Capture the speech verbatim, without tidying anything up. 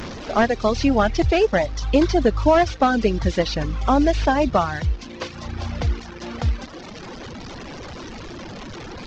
articles you want to favorite into the corresponding position on the sidebar.